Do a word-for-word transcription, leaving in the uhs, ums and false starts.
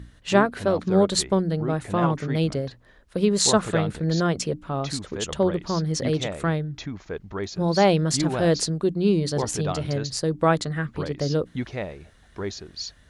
Jacques felt more desponding by far than they did, for he was suffering from the night he had passed, which told upon his aged frame, while they must have heard some good news, as it seemed to him, so bright and happy did they look. U K braces.